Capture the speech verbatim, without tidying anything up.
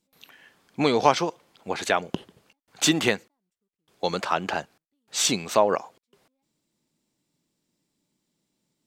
木有话说，我是佳木。今天我们谈谈性骚扰。